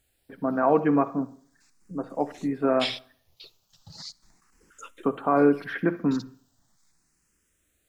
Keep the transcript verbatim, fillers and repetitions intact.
mal eine Audio machen, was auf dieser total geschliffen